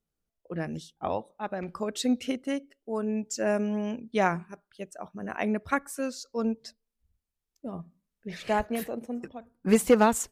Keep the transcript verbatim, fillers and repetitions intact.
oder nicht auch, aber im Coaching tätig und, ähm, ja, habe jetzt auch meine eigene Praxis und ja, wir starten jetzt unseren Podcast. Wisst ihr was?